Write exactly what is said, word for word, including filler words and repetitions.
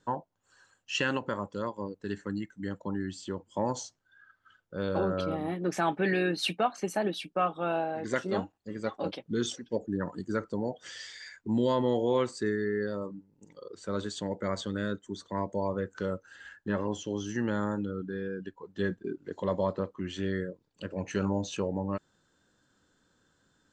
chez un opérateur euh, téléphonique bien connu ici en France. Ok, Euh, donc c'est un peu le support, c'est ça, le support euh, client? Exactement, exactement. Ok, Le support client, exactement. Moi, mon rôle, c'est euh, c'est la gestion opérationnelle, tout ce qui a rapport avec euh, les ressources humaines, euh, des, des, co- des- des- des collaborateurs que j'ai euh, éventuellement sur mon